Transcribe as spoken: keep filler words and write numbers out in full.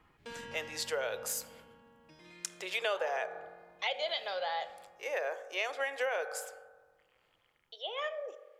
and these drugs. Did you know that? I didn't know that. Yeah, yams were in drugs. Yams?